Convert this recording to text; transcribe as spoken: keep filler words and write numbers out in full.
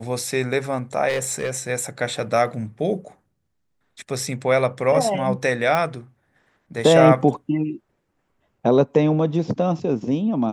você levantar essa, essa, essa caixa d'água um pouco, tipo assim, pôr ela próxima ao Tem, telhado, tem, deixar. porque ela tem uma distânciazinha,